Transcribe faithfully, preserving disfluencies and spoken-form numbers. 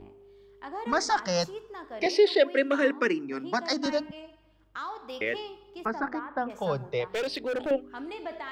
Masakit kasi syempre mahal pa rin yun. But I didn't... Masakit ng konti. Pero siguro kung